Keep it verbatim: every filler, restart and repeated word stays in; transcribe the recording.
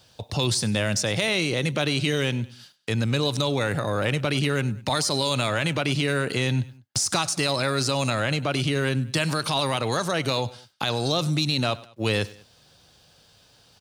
a post in there and say, hey, anybody here in, in the middle of nowhere, or anybody here in Barcelona, or anybody here in Scottsdale, Arizona, or anybody here in Denver, Colorado, wherever I go, I love meeting up with